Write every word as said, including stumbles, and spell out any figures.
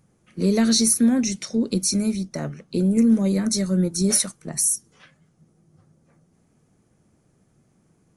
L'élargissement du trou est inévitable et nul moyen d'y remédier sur place.